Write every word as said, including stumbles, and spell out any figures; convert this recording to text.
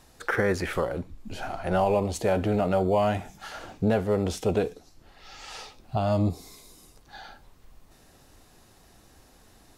It's crazy for it. In all honesty, I do not know why. Never understood it. Um,